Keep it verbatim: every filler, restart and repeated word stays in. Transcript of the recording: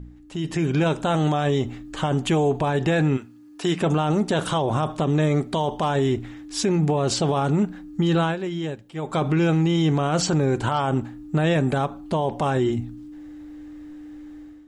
ที่ถือเลือกตั้งใหม่ท่านโจไบเดนที่กำลังจะเข้ารับตำแหน่งต่อไปซึ่งบัวสวรรค์มีรายละเอียดเกี่ยวกับเรื่องนี้มาเสนอทานในอันดับต่อไป